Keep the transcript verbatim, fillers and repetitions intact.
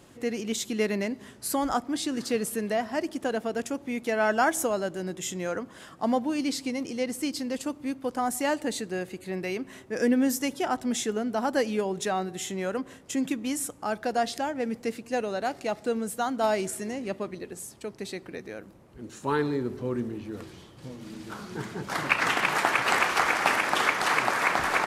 ilişkilerinin son altmış yıl içerisinde her iki tarafa da çok büyük yararlar sağladığını düşünüyorum. Ama bu ilişkinin ilerisi için de çok büyük potansiyel taşıdığı fikrindeyim ve önümüzdeki altmış yılın daha da iyi olacağını düşünüyorum. Çünkü biz arkadaşlar ve müttefikler olarak yaptığımızdan daha iyisini yapabiliriz. Çok teşekkür ediyorum. And finally the podium is yours.